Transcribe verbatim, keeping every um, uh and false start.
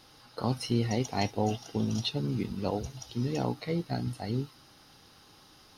嗰次喺大埔半春園路見到有雞蛋仔